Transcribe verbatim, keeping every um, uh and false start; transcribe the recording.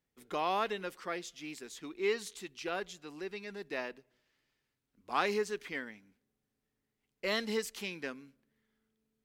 of God and of Christ Jesus, who is to judge the living and the dead by his appearing and his kingdom